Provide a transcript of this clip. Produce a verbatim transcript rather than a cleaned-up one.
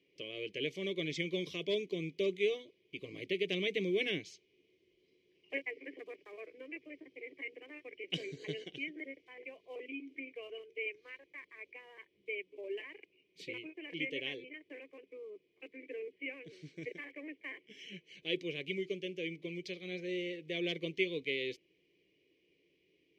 Otro lado del teléfono, conexión con Japón, con Tokio y con Maite. ¿Qué tal, Maite? Muy buenas. Hola, Alfonso, por favor, no me puedes hacer esta entrada porque estoy a los pies del Estadio Olímpico, donde Marta acaba de volar. Sí, literal. Solo con tu, con tu introducción. ¿Qué tal? ¿Cómo estás? Ay, pues aquí muy contento y con muchas ganas de, de hablar contigo, que